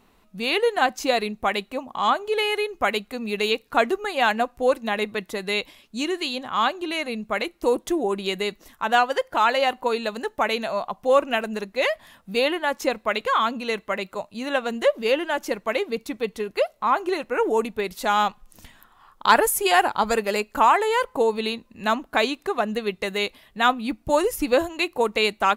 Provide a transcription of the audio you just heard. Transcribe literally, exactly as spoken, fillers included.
வேலு நாச்சியாரின் படைக்கும் ஆங்கிலேயரின் படைக்கும் இடையே கடுமையான போர் நடைபெற்றது. இறுதியின் ஆங்கிலேயரின் படை தோற்று ஓடியது. அதாவது காளையார் கோயிலில் வந்து படை போர் நடந்திருக்கு. வேலு நாச்சியார் படைக்கும் ஆங்கிலேயர் படைக்கும். இதில் வந்து வேலு நாச்சியார் படை வெற்றி பெற்றிருக்கு, ஆங்கிலேயர் படை ஓடி போயிடுச்சாம். அரசியார் அவர்களே, காளையார் கோவிலின் நம் கைக்கு வந்து விட்டது. நாம் இப்போது சிவகங்கை கோட்டையை தாக்க